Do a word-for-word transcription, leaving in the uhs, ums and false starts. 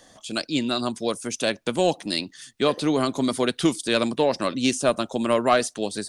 innan han får förstärkt bevakning. Jag tror han kommer få det tufft redan mot Arsenal. Gissar att han kommer att ha Rice på sig